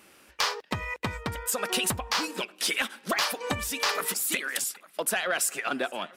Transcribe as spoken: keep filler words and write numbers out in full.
It's on the case, but we don't care. Rap for Uzi, I'm for serious. I'll take a rescue on that one.